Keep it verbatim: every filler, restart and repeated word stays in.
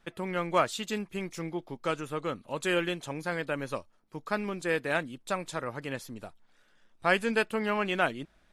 대통령과 시진핑 중국 국가주석은 어제 열린 정상회담에서 북한 문제에 대한 입장차를 확인했습니다. 바이든 대통령은 이날